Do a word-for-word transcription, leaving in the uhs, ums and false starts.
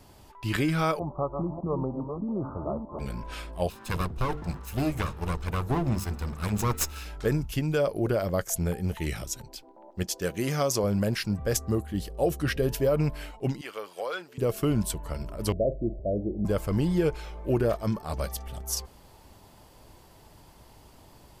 Die Reha umfasst nicht nur medizinische Leistungen, auch Therapeuten, Pfleger oder Pädagogen sind im Einsatz, wenn Kinder oder Erwachsene in Reha sind. Mit der Reha sollen Menschen bestmöglich aufgestellt werden, um ihre Rollen wieder füllen zu können, also beispielsweise in der Familie oder am Arbeitsplatz.